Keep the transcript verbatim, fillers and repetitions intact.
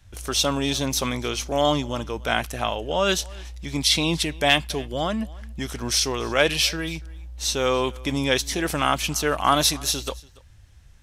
If for some reason something goes wrong, you want to go back to how it was, you can change it back to one. You can restore the registry. So giving you guys two different options there. Honestly, this is the